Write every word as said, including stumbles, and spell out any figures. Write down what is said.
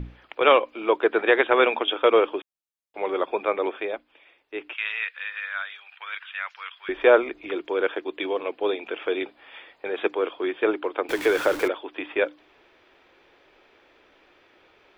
Bueno, lo que tendría que saber un consejero de justicia como el de la Junta de Andalucía es que eh, hay un poder que se llama Poder Judicial y el Poder Ejecutivo no puede interferir en ese Poder Judicial y por tanto hay que dejar que la justicia